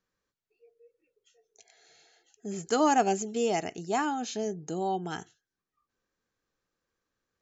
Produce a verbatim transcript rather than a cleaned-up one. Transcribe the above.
здорово сбер я уже дома